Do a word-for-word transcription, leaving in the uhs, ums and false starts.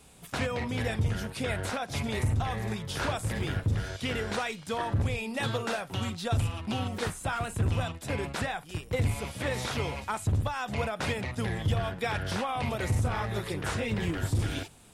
Feel me, that means you can't touch me. It's ugly, trust me. Get it right, dog, we ain't never left. We just move in silence and rep to the death. It's official, I survived what I've been through. Y'all got drama, the saga continues.